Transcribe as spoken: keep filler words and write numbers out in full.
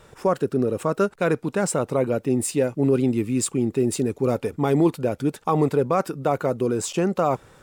foarte tânără fată care putea să atragă atenția unor indivizi cu intenții necurate. Mai mult de atât, am întrebat dacă adolescenta